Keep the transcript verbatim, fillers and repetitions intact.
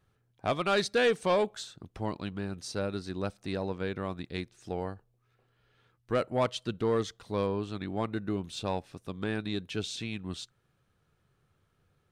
"Have a nice day, folks," a portly man said as he left the elevator on the eighth floor. Brett watched the doors close, and he wondered to himself if the man he had just seen was